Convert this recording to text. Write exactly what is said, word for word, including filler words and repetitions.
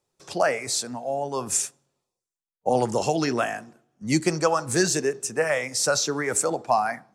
place in all of, all of the Holy Land. You can go and visit it today, Caesarea Philippi.